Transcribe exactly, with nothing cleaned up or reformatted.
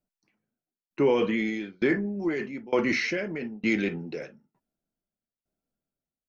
Doedd hi ddim wedi bod eisiau mynd i Lundain.